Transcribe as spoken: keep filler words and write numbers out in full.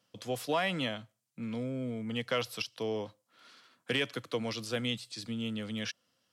Вот в офлайне, ну, мне кажется, что редко кто может заметить изменения внешние.